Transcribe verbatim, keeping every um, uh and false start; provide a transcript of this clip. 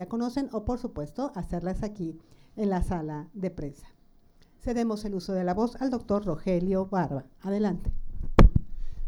ya conocen, o por supuesto hacerlas aquí en la sala de prensa. Cedemos el uso de la voz al doctor Rogelio Barba. Adelante.